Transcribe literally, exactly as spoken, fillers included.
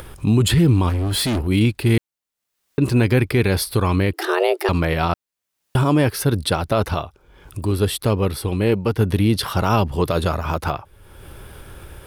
मुझे मायूसी हुई कि नगर के रेस्तरां में खाने का मयार जहाँ मैं अक्सर जाता था गुज़श्ता बरसों में बतदरीज ख़राब होता जा रहा था।